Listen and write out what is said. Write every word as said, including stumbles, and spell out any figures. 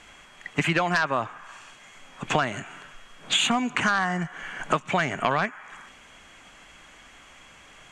if you don't have a, a plan. Some kind of plan, all right?